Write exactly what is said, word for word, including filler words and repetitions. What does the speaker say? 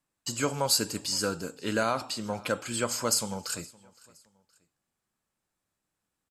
Si durement cet épisode, et la harpe y manqua plusieurs fois son entrée.